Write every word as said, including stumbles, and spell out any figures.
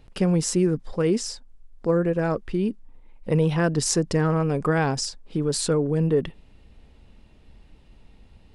"Can we see the place?" blurted out Pete, and he had to sit down on the grass. He was so winded.